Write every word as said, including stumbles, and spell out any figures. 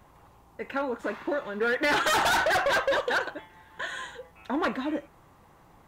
It kind of looks like Portland right now. Oh my god, it,